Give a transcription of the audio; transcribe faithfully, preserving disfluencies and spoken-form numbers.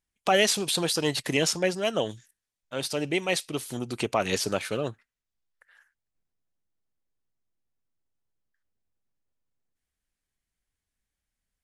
Parece ser uma historinha de criança, mas não é não. É uma história bem mais profunda do que parece, não achou não?